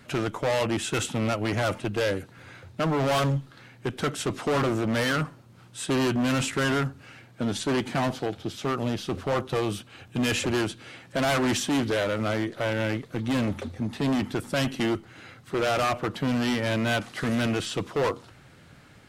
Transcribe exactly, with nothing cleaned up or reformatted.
to the quality system that we have today. Number one, it took support of the mayor, city administrator, and the city council to certainly support those initiatives, and I received that, and I, I again continue to thank you for that opportunity and that tremendous support.